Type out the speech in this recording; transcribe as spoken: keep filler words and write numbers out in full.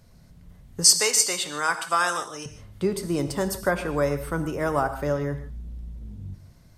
The space station rocked violently due to the intense pressure wave from the airlock failure.